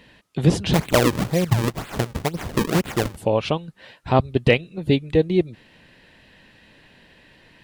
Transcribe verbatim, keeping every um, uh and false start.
Wissenschaftler in Helmholtz-Zentrums für Opiumforschung haben Bedenken wegen der Nebenwirkungen.